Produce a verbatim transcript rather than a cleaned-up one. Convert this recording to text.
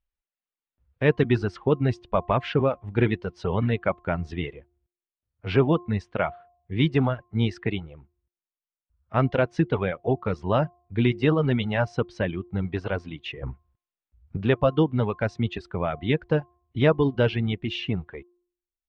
Это безысходность попавшего в гравитационный капкан зверя. Животный страх, видимо, неискореним. Антрацитовое око зла глядело на меня с абсолютным безразличием. Для подобного космического объекта я был даже не песчинкой.